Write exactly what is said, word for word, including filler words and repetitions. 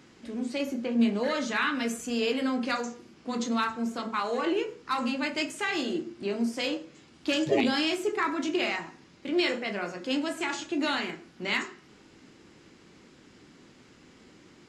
Eu não sei se terminou já, mas se ele não quer continuar com o Sampaoli, alguém vai ter que sair. E eu não sei quem que ganha esse cabo de guerra. Primeiro, Pedrosa, quem você acha que ganha, né?